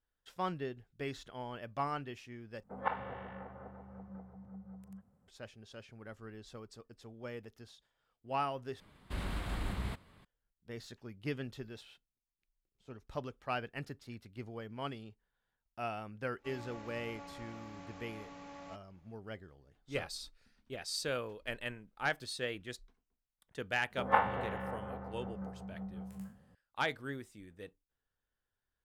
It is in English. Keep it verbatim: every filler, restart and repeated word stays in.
funded based on a bond issue that session to session, whatever it is. So it's a, it's a way that this, while this basically given to this sort of public-private entity to give away money, um, there is a way to debate it um, more regularly. So. Yes, yes. So, and, and I have to say, just to back up and look at it from a global perspective, I agree with you that